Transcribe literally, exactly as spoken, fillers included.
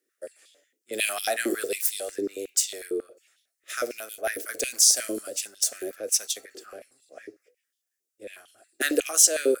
You know, I don't really feel the need to have another life. I've done so much in this one. I've had such a good time. Like, you know, and also